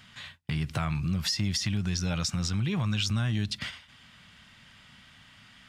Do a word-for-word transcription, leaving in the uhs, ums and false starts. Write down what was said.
і там, ну, всі, всі люди зараз на землі, вони ж знають